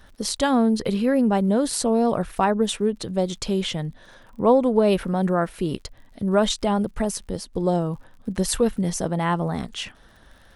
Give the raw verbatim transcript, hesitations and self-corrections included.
The stones, adhering by no soil or fibrous roots of vegetation, rolled away from under our feet and rushed down the precipice below with the swiftness of an avalanche.